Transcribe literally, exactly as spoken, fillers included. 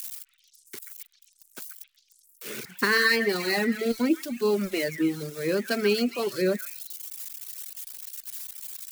Ai, não, é muito bom mesmo. Eu também, eu